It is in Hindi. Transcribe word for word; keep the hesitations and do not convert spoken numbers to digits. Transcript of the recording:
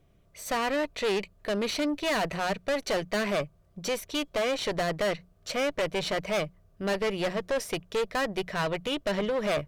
सारा ट्रेड कमीशन के आधार पर चलता है, जिसकी तयशुदा दर छह प्रतिशत है, मगर यह तो सिक्के का दिखावटी पहलू है।